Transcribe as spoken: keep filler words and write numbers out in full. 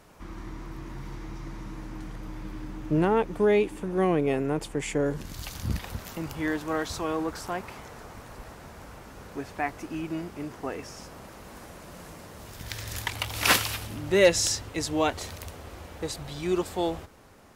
Not great for growing in, that's for sure. And here's what our soil looks like with Back to Eden in place. This is what this beautiful